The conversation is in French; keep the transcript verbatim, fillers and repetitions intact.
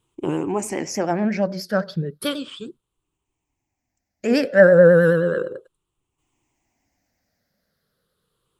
Euh, moi, c'est c'est vraiment le genre d'histoire qui me terrifie. Et euh,